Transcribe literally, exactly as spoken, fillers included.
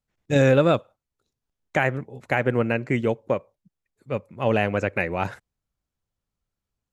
เออแล้วแบบกลายเป็นกลายเป็นวันนั้นคือยกแบบแบบเอาแรงมาจากไหนวะ